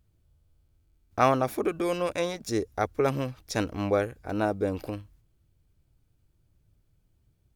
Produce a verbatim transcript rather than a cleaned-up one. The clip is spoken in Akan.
Anwonafo dodow no enyi gye apra ho kyɛn mbar anaa banku.